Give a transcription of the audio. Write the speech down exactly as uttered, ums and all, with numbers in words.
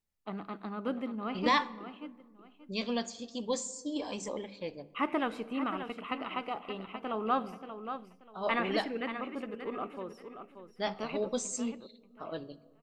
انا انا أنا ضد ان واحد لا يغلط فيكي. بصي عايزه اقول لك حاجه. حتى لو شتيمه، على فكره، حاجه حاجه يعني، حتى لو لفظ. انا اه ما بحبش لا الولاد برضه اللي بتقول الفاظ. انت لا واحد هو بصي هقول لك،